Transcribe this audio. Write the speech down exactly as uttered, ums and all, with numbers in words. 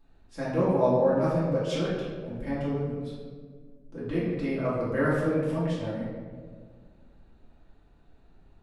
Sandoval wore nothing but shirt and pantaloons, the dignity of the barefooted functionary.